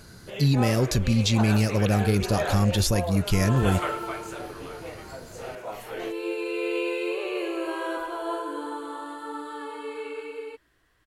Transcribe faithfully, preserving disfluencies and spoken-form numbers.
email to b g mania at level down games dot com just like you can. Where